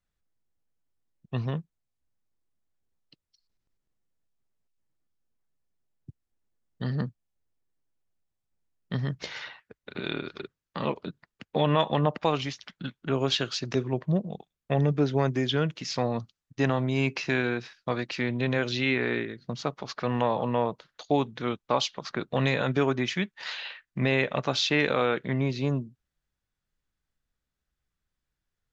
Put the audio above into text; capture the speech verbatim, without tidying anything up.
Mhm. Mhm. Mhm. Euh, alors, on a, on n'a pas juste le recherche et développement, on a besoin des jeunes qui sont dynamiques, euh, avec une énergie euh, comme ça, parce qu'on a, on a trop de tâches, parce qu'on est un bureau d'études, mais attaché à une usine